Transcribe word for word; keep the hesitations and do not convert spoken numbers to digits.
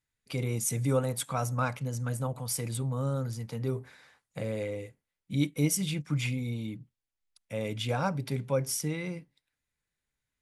querer ser violentos com as máquinas, mas não com seres humanos, entendeu? É, e esse tipo de, é, de hábito, ele pode ser